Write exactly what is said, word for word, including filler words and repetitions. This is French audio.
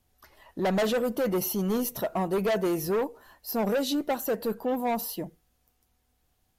La majorité des sinistres en dégâts des eaux sont régis par cette convention.